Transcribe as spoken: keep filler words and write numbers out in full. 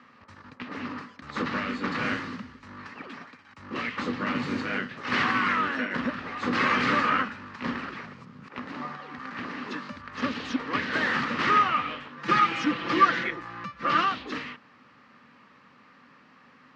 Surprise attack. Like surprise attack. Attack. Surprise attack. Right there. Don't you crush it. Huh?